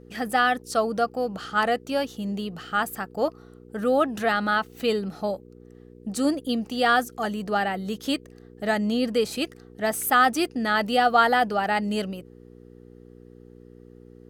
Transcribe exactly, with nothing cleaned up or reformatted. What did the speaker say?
दुई हजार चौधको भारतीय हिन्दी भाषाको रोड ड्रामा फिल्म हो जुन इम्तियाज अलीद्वारा लिखित र निर्देशित र साजिद नादियावालाद्वारा निर्मित।